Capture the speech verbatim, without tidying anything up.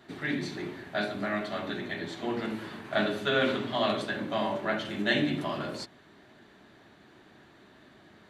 previously as the Maritime Dedicated Squadron, and a third of the pilots that embarked were actually Navy pilots.